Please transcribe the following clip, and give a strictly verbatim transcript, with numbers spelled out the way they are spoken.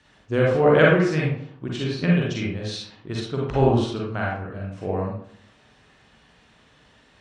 Therefore, everything which is in a genus is composed of matter and form.